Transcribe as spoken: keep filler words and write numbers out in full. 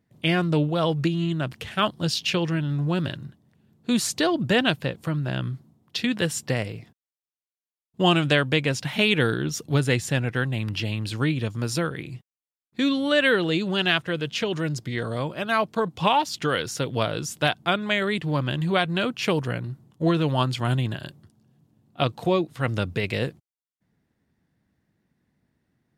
and the well-being of countless children and women who still benefit from them to this day. One of their biggest haters was a senator named James Reed of Missouri, who literally went after the Children's Bureau and how preposterous it was that unmarried women who had no children were the ones running it. A quote from the bigot: